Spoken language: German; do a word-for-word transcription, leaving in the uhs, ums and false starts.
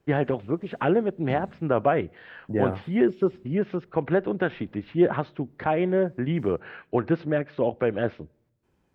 die halt auch wirklich alle mit dem Herzen dabei. Ja. Und hier ist es, hier ist es komplett unterschiedlich. Hier hast du keine Liebe. Und das merkst du auch beim Essen.